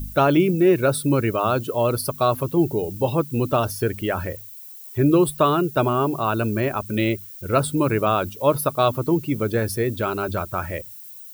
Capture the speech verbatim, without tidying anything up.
तालीम ने रस्म व रिवाज और सक़ाफ़तों को बहुत मुतासिर किया है। हिंदुस्तान तमाम आलम में अपने रस्म व रिवाज और सक़ाफ़तों की वजह से जाना जाता है।